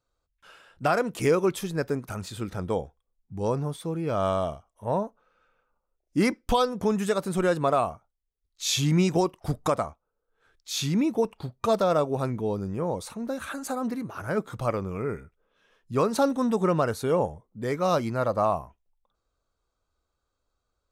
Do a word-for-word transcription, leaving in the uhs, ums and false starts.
나름 개혁을 추진했던 당시 술탄도 뭔 헛소리야. 어? 입헌 군주제 같은 소리 하지 마라. 짐이 곧 국가다. 짐이 곧 국가다라고 한 거는요, 상당히 한 사람들이 많아요. 그 발언을. 연산군도 그런 말 했어요. 내가 이 나라다.